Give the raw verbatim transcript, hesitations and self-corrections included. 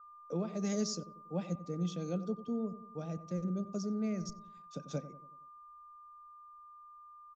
واحد هيسرق، واحد تاني شغال دكتور، واحد تاني بينقذ الناس. ف... ف...